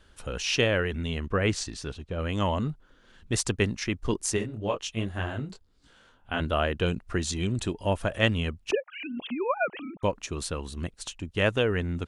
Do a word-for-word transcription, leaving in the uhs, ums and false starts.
her share in the embraces that are going on. Mister Bintry puts in, watch in hand, and I don't presume to offer any objections. You have got yourselves mixed together in the